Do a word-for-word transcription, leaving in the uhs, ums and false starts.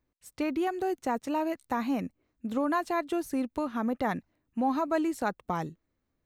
Stadium ᱫᱚᱭ ᱪᱟᱪᱞᱟᱣ ᱮᱫ ᱛᱟᱦᱮᱱ ᱫᱨᱳᱱᱟᱪᱟᱨᱡᱚ ᱥᱤᱨᱯᱟᱹ ᱦᱟᱢᱮᱴᱟᱱ ᱢᱚᱦᱟᱵᱚᱞᱤ ᱥᱚᱛᱯᱟᱞ ᱾